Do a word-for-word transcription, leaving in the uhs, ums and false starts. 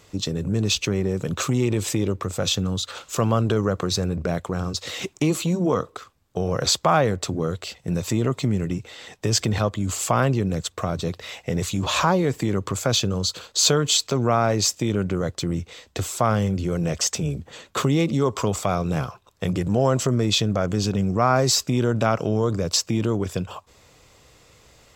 and administrative and creative theater professionals from underrepresented backgrounds. If you work or aspire to work in the theater community, this can help you find your next project. And if you hire theater professionals, search the Rise Theater Directory to find your next team. Create your profile now and get more information by visiting rise theater dot org. That's theater with an